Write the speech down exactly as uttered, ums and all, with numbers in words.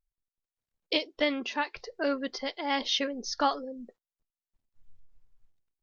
It then tracked over to Ayrshire in Scotland.